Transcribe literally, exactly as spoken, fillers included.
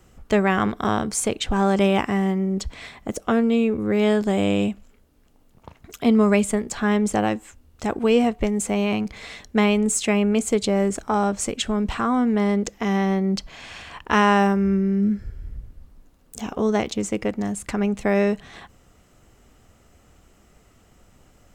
the realm of sexuality, and it's only really in more recent times that I've that we have been seeing mainstream messages of sexual empowerment and um, yeah, all that juicy goodness coming through.